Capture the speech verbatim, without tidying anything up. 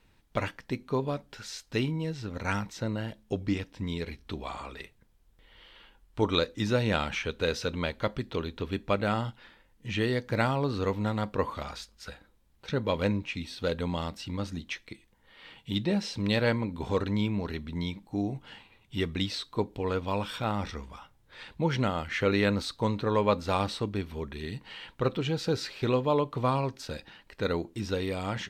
praktikovat stejně zvrácené obětní rituály. Podle Izajáše té sedmé kapitoly to vypadá, že je král zrovna na procházce, třeba venčí své domácí mazlíčky. Jde směrem k hornímu rybníku, je blízko pole Valchářova. Možná šel jen zkontrolovat zásoby vody, protože se schylovalo k válce, kterou Izajáš